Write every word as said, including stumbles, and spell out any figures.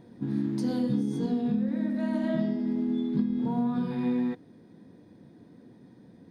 deserve it more.